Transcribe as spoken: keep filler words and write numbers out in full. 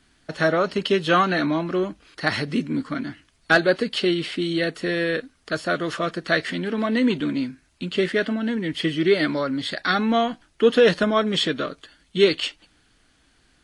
خطراتی که جان امام رو تهدید میکنه. البته کیفیت تصرفات تکفینی رو ما نمیدونیم، این کیفیت رو ما نمیدونیم چجوری اعمال میشه، اما دو تا احتمال میشه داد. یک،